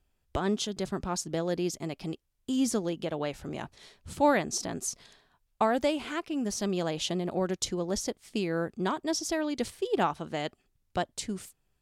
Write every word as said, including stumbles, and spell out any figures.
bunch of different possibilities, and it can easily get away from you. For instance, are they hacking the simulation in order to elicit fear, not necessarily to feed off of it, but to